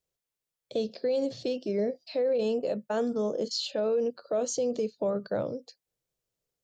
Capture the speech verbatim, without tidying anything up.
A green figure carrying a bundle is shown crossing the foreground.